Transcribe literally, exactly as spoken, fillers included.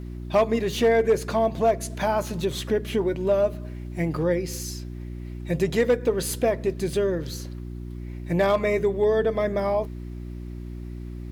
Help me to share this complex passage of Scripture with love and grace, and to give it the respect it deserves. And now may the word of my mouth